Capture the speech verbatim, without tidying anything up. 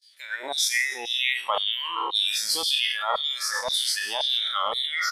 Cadena C D L español, la decisión de liderazgo de cerrar sus señales en las caballeras